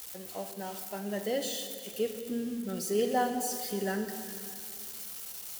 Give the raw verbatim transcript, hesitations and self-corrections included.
Dann auch nach Bangladesch, Ägypten, Neuseeland, Sri Lanka